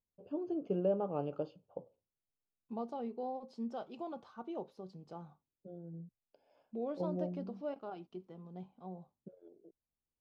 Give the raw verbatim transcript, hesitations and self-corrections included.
평생 딜레마가 아닐까 싶어. 맞아, 이거 진짜, 이거는 답이 없어, 진짜. 음, 뭘 너무, 선택해도 후회가 있기 때문에, 어.